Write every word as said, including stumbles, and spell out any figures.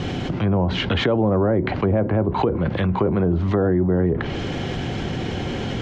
you know, a shovel and a rake. We have to have equipment, and equipment is very, very